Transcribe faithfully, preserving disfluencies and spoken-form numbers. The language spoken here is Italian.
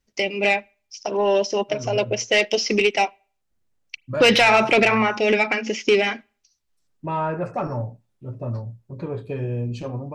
settembre, stavo, stavo pensando a queste possibilità. Tu hai Beh, già programmato le vacanze estive? ma in realtà no, in realtà no, anche perché diciamo non